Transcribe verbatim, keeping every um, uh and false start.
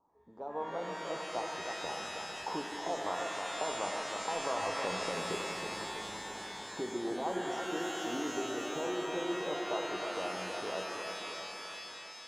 Government of Pakistan could ever, ever, ever have consented to the United States using the territory of Pakistan to attack.